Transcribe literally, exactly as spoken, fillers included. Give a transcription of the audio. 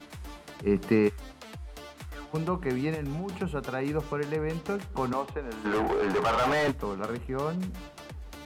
Este, segundo, que vienen muchos atraídos por el evento, conocen el, el departamento o la región